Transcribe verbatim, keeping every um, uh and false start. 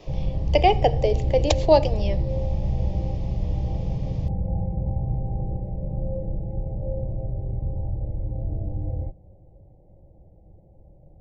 Трек-отель Калифорния.